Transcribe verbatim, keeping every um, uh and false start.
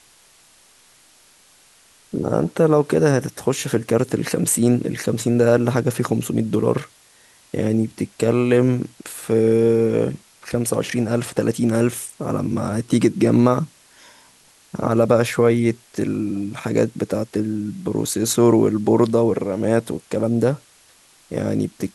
ما انت لو كده هتتخش في الكارت الخمسين، الخمسين ده اقل حاجة فيه خمسمية دولار. يعني بتتكلم في خمسة وعشرين ألف، تلاتين ألف على ما تيجي تجمع، على بقى شوية الحاجات بتاعة البروسيسور والبوردة والرامات والكلام ده. يعني